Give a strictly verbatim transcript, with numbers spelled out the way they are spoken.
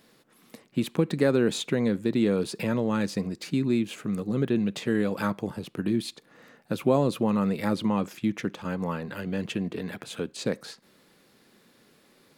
He's put together a string of videos analyzing the tea leaves from the limited material Apple has produced, as well as one on the Asimov future timeline I mentioned in episode six.